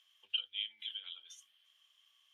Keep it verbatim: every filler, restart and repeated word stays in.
Unternehmen gewährleisten.